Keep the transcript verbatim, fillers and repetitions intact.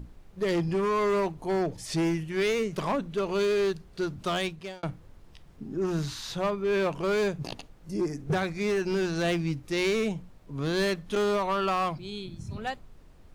Des nouveaux locaux situés trente rue de Trinquant. Nous sommes heureux d'accueillir nos invités. Vous êtes toujours là? Oui, ils sont là.